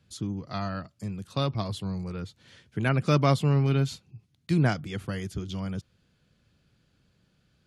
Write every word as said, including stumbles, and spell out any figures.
who are in the Clubhouse room with us. If you're not in the Clubhouse room with us, do not be afraid to join us.